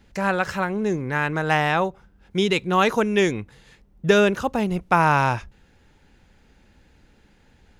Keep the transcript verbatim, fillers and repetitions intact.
กาลครั้งหนึ่งนานมาแล้วมีเด็กน้อยคนหนึ่งเดินเข้าไปในป่า